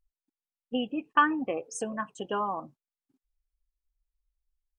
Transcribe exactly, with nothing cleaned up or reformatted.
He did find it soon after dawn.